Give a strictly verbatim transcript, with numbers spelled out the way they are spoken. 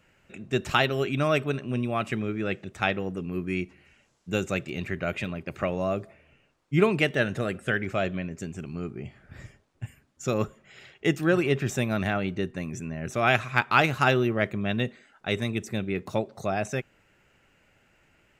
the title, you know, like when, when you watch a movie, like the title of the movie does like the introduction, like the prologue. You don't get that until like thirty-five minutes into the movie. So it's really interesting on how he did things in there. So I I highly recommend it. I think it's going to be a cult classic.